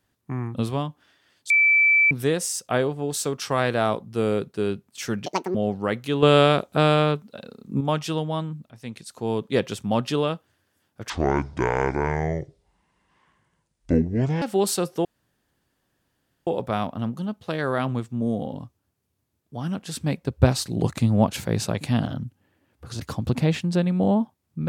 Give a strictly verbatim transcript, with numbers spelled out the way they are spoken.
mm. as well. So this, I've also tried out the the traditional, more regular uh, modular one. I think it's called, yeah, just modular. I've tried that out. But what I've also thought about, and I'm going to play around with more, why not just make the best looking watch face I can? Because of complications anymore?